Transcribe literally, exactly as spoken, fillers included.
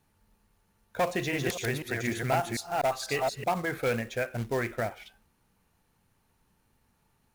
Cottage industries produce mats, baskets, bamboo furniture and burry craft.